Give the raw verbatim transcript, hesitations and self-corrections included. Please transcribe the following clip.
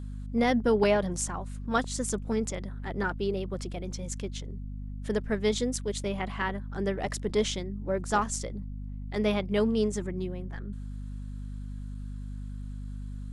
Ned bewailed himself, much disappointed at not being able to get into his kitchen, for the provisions which they had had on their expedition were exhausted, and they had no means of renewing them.